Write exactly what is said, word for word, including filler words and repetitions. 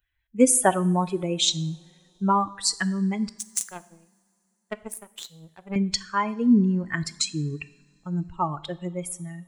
This subtle modulation marked a momentous discovery, the perception of an entirely new attitude on the part of her listener.